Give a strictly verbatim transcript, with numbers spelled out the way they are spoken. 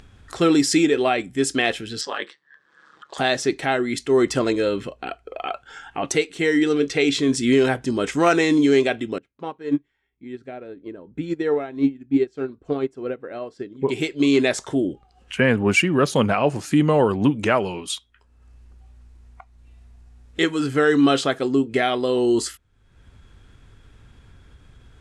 clearly see that like this match was just like classic Kyrie storytelling of I, I, I'll take care of your limitations. You don't have to do much running. You ain't got to do much pumping. You just got to, you know, be there where I need you to be at certain points or whatever else. And you well, can hit me and that's cool. James, was she wrestling the alpha female or Luke Gallows? It was very much like a Luke Gallows